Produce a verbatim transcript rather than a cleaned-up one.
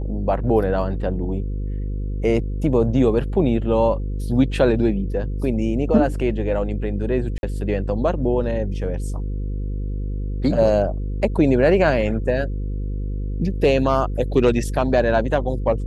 un barbone davanti a lui e tipo Dio per punirlo switcha le due vite, quindi Nicolas Cage che era un imprenditore di successo diventa un barbone e viceversa. Eh, e quindi praticamente il tema è quello di scambiare la vita con qualcuno